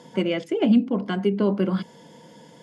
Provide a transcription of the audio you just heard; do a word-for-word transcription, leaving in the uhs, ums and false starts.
Material sí, es importante y todo, pero